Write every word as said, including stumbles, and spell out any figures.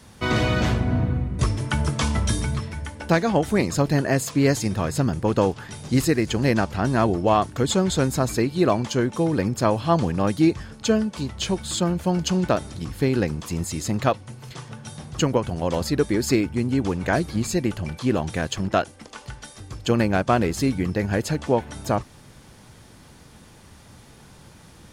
大家好，歡迎收聽 S B S 電台新聞報道。以色列總理納坦雅胡話，佢相信殺死伊朗最高領袖哈梅內伊將結束雙方衝突，而非令戰事升級。中國同俄羅斯都表示願意緩解以色列同伊朗嘅衝突。總理艾巴尼斯原定喺七國集